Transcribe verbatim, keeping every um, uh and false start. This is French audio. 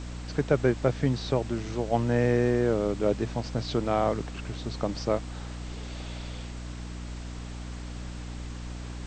Est-ce que tu n'avais pas fait une sorte de journée euh, de la défense nationale ou quelque chose comme ça?